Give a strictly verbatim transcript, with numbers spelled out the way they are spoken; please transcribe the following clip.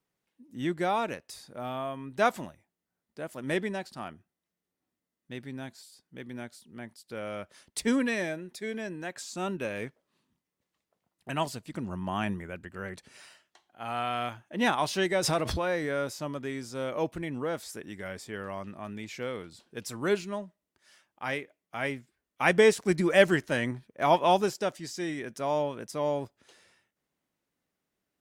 You got it. Um, definitely. Definitely. Maybe next time. Maybe next, maybe next, next, uh, tune in, tune in next Sunday. And also, if you can remind me, that'd be great. Uh, and yeah, I'll show you guys how to play uh, some of these uh, opening riffs that you guys hear on, on these shows. It's original. I, I, I basically do everything. All, all this stuff you see, it's all, it's all